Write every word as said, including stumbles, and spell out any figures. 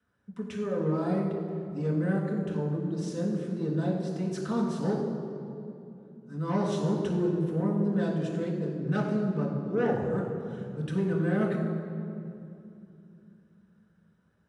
Apertura arrived, the American told him to send for the United States consul and also to inform the magistrate that nothing but war between America